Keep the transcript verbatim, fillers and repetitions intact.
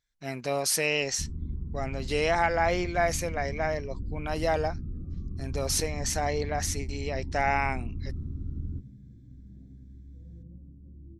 Entonces, cuando llegas a la isla, esa es la isla de los Cunayala. Entonces, en esa isla sí, ahí están